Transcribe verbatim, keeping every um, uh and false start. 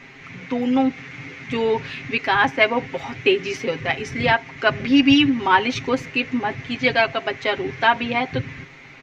दोनों जो विकास है वो बहुत तेज़ी से होता है। इसलिए आप कभी भी मालिश को स्किप मत कीजिए। अगर आपका बच्चा रोता भी है तो